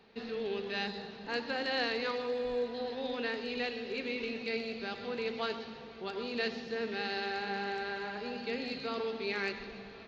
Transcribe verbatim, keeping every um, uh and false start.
أفلا ينظرون إلى الإبل كيف خلقت وإلى السماء كيف رفعت